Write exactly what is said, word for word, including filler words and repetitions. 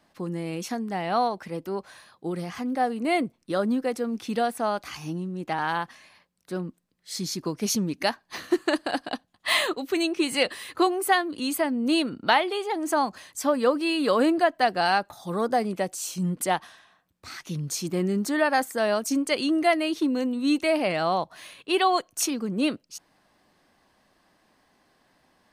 보내셨나요? 그래도 올해 한가위는 연휴가 좀 길어서 다행입니다. 좀 쉬시고 계십니까? 오프닝 퀴즈 공삼이삼 님 만리장성 저 여기 여행 갔다가 걸어다니다 진짜 박임지대는 줄 알았어요. 진짜 인간의 힘은 위대해요. 일오칠구 님